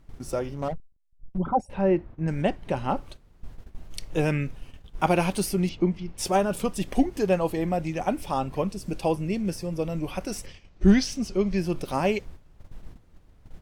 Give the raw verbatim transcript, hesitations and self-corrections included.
sage ich mal. Du hast halt eine Map gehabt, ähm, aber da hattest du nicht irgendwie zweihundertvierzig Punkte dann auf einmal, die du anfahren konntest mit tausend Nebenmissionen, sondern du hattest höchstens irgendwie so drei